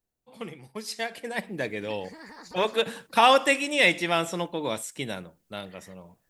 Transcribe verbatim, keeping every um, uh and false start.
子に申し訳ないんだけど、僕、顔的には一番その子が好きなの。なんかその、